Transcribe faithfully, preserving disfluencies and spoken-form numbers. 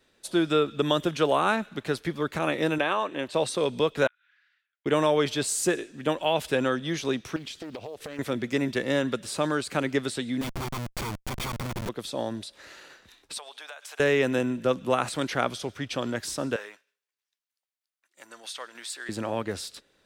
through the, the month of July because people are kind of in and out, and it's also a book that we don't always just sit, we don't often or usually preach through the whole thing from beginning to end, but the summers kind of give us a unique book of Psalms. So we'll do that today, and then the last one Travis will preach on next Sunday, and then we'll start a new series in August.